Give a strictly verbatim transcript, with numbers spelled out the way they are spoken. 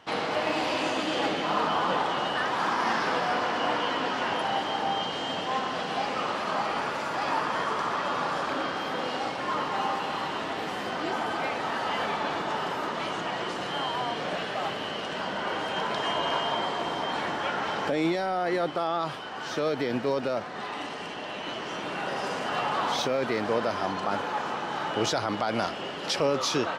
等一下要搭十二点多的十二点多的航班，不是航班呐、啊，车次。